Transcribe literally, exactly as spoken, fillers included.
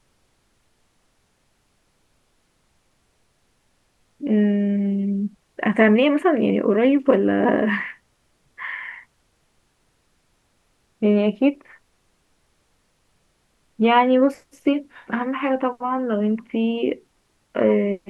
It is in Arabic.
مم، هتعمليها مثلا يعني قريب ولا؟ يعني اكيد. يعني بصي، اهم حاجة طبعا لو انتي